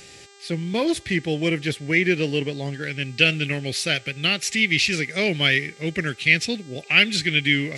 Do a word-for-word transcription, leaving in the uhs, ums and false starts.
So most people would have just waited a little bit longer and then done the normal set, but not Stevie. She's like, oh, my opener canceled? Well, I'm just going to do a